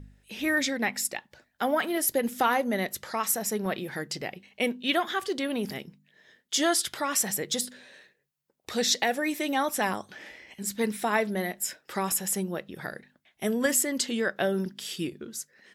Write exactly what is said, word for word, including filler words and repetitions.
Here's your next step. I want you to spend five minutes processing what you heard today. And you don't have to do anything. Just process it. Just push everything else out and spend five minutes processing what you heard. And listen to your own cues.